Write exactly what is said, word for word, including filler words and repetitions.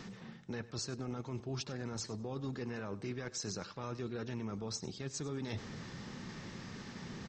Neposredno nakon puštanja na slobodu general Divjak se zahvalio građanima Bosne i Hercegovine